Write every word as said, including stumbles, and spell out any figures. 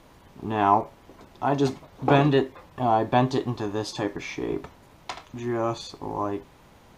Now, I just bend it, uh, I bent it into this type of shape, just like